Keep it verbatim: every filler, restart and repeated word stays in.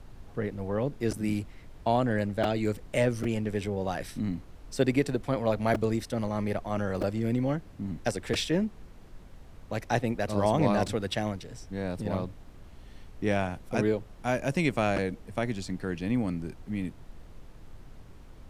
right in the world is the honor and value of every individual life. Mm. So to get to the point where like my beliefs don't allow me to honor or love you anymore mm. as a Christian, like I think that's oh, wrong, that's and that's where the challenge is. Yeah, that's wild. Know? Yeah, for I, real. I, I think if I if I could just encourage anyone that I mean,